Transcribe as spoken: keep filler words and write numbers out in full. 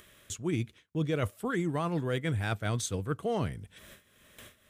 This week will get a free Ronald Reagan half-ounce silver coin.